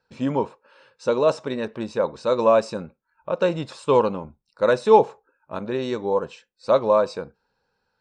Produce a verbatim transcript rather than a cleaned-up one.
Ефимов, согласен принять присягу? Согласен. Отойдите в сторону. Карасев Андрей Егорыч. Согласен.